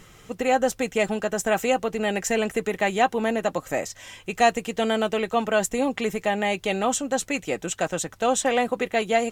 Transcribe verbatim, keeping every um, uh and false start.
που τριάντα σπίτια έχουν καταστραφεί από την ανεξέλεγκτη πυρκαγιά που μένεται από χθες. Οι κάτοικοι των ανατολικών προαστίων κλήθηκαν να εκενώσουν τα σπίτια τους, καθώς εκτός ελέγχου πυρκαγιά